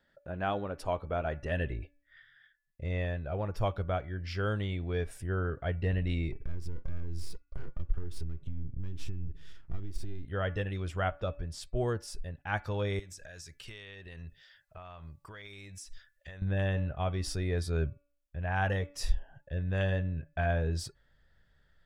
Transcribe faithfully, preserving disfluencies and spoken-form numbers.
I now want to talk about identity. And I want to talk about your journey with your identity as a, as a person. Like you mentioned, obviously your identity was wrapped up in sports and accolades as a kid and um, grades. And then obviously as a an addict, and then as